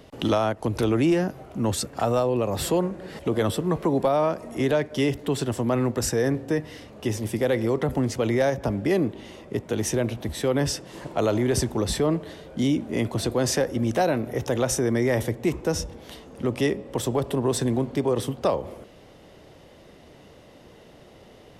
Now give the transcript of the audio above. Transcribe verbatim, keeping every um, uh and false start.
La Contraloría nos ha dado la razón. Lo que a nosotros nos preocupaba era que esto se transformara en un precedente que significara que otras municipalidades también establecieran restricciones a la libre circulación y, en consecuencia, imitaran esta clase de medidas efectistas, lo que, por supuesto, no produce ningún tipo de resultado.